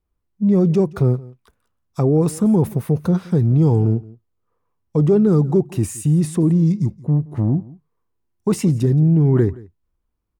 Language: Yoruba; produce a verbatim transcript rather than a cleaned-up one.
Ní ọjọ́ kan, àwọ̀ sánmọ̀ funfun kan hàn ní ọ̀run. Ọjọ́ náà gòkè sí sórí ìkùùkuu, ó sì jẹ́ nínú rẹ̀.